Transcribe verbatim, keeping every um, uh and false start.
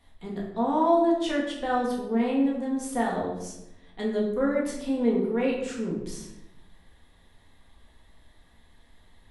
And all the church bells rang of themselves, and the birds came in great troops.